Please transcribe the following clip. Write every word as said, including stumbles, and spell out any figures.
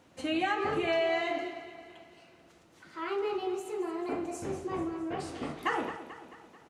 Two young kid. Hi, my name is Simone, and this is my mom, Roshni. Hi.